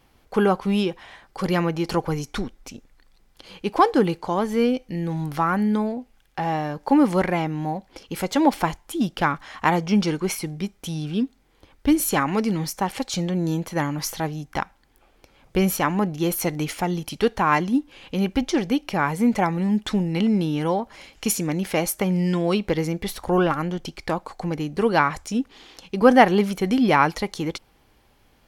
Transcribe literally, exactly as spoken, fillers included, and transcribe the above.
quello a cui corriamo dietro quasi tutti. E quando le cose non vanno eh, come vorremmo e facciamo fatica a raggiungere questi obiettivi, pensiamo di non star facendo niente della nostra vita. Pensiamo di essere dei falliti totali e nel peggiore dei casi entriamo in un tunnel nero che si manifesta in noi, per esempio scrollando TikTok come dei drogati e guardare le vite degli altri a chiederci